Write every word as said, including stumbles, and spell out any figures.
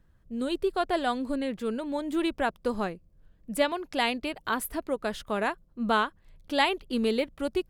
নৈতিকতা লঙ্ঘনের জন্য মঞ্জুরিপ্রাপ্ত হয়, যেমন ক্লায়েন্টের আস্থা প্রকাশ করা বা ক্লায়েন্ট ইমেলের প্রতিক্রিয়া দেওয়া।